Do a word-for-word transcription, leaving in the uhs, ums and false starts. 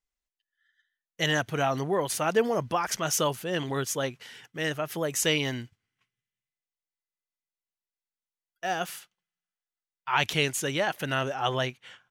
and then I put it out in the world. So I didn't want to box myself in where it's like, man, if I feel like saying F, I can't say F, and I, I like,